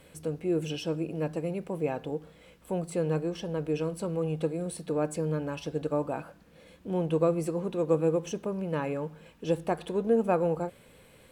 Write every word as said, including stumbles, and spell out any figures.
Wystąpiły w Rzeszowie i na terenie powiatu, funkcjonariusze na bieżąco monitorują sytuację na naszych drogach. Mundurowi z ruchu drogowego przypominają, że w tak trudnych warunkach